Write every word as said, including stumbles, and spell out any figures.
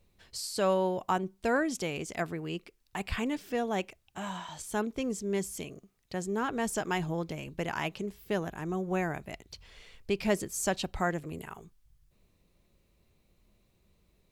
So on Thursdays every week, I kind of feel like uh, something's missing. Does not mess up my whole day, but I can feel it. I'm aware of it because it's such a part of me now.